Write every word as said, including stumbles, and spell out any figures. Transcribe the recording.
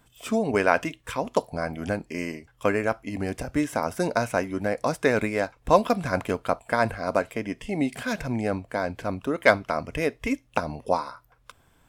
ช่วงเวลาที่เขาตกงานอยู่นั่นเองเขาได้รับอีเมลจากพี่สาวซึ่งอาศัยอยู่ในออสเตรเลียพร้อมคำถามเกี่ยวกับการหาบัตรเครดิตที่มีค่าธรรมเนียมการทำธุรกรรมต่างประเทศที่ต่ำกว่า